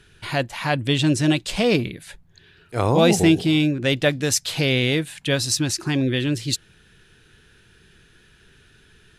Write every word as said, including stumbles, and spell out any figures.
had had visions in a cave. Oh. Well, he's thinking they dug this cave. Joseph Smith's claiming visions. He's